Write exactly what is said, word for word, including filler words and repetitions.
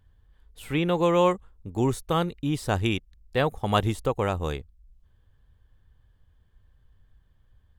শ্ৰীনগৰৰ গোৰ্স্তান-ই-শ্বাহীত তেওঁক সমাধিস্থ কৰা হয়।